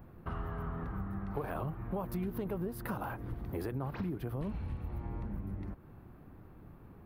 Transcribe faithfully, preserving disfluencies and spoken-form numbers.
Well, what do you think of this color? Is it not beautiful?